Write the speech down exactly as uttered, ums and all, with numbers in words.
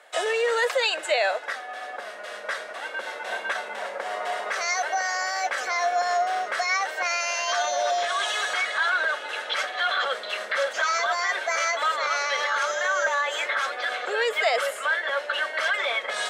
Who are you listening to? Who is this?